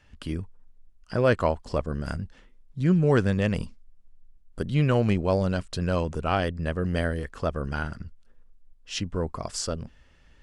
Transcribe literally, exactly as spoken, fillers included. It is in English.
You, I like all clever men, you more than any. But you know me well enough to know that I'd never marry a clever man." She broke off suddenly.